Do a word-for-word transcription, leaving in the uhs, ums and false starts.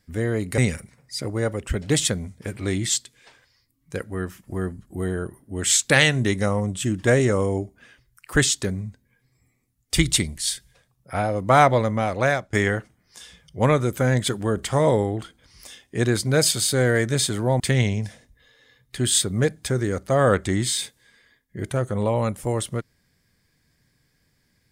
very Ghanaian. So we have a tradition, at least, that we're we're we're we're standing on Judeo-Christian teachings. I have a Bible in my lap here. One of the things that we're told, it is necessary, this is Romans eighteen, to submit to the authorities. You're talking law enforcement.